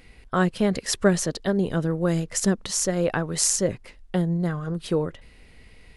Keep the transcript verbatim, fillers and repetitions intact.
I can't express it any other way except to say I was sick, and now I'm cured.